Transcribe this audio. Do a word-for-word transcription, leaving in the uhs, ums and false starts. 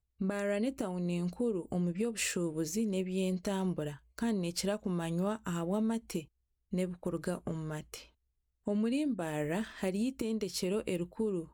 Mbarara n'etawuni nkuru omu by'obushuubuzi n'eby'entambura kandi nekira kumanywa ahabw'amate n'ebikuruga omu mate. Omuri Mbarara hariyo itendekero erikuru